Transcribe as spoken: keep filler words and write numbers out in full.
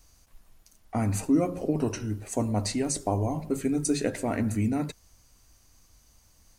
Ein früher Prototyp von Matthias Bauer befindet sich etwa im Wiener